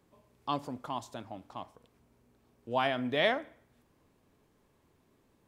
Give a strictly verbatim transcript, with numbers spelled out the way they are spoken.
I'm from Constant Home Comfort. Why I'm there?